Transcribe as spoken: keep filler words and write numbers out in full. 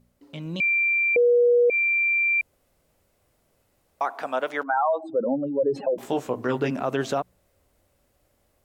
in me. Talk come out of your mouths, but only what is helpful for building others up.